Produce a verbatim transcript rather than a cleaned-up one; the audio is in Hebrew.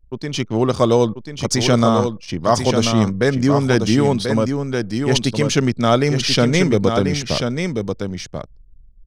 רוטין שיקבעו לך לעוד חצי שנה, שבעה חודשים, בין דיון לדיון, זאת אומרת, יש תיקים שמתנהלים שנים בבתי משפט.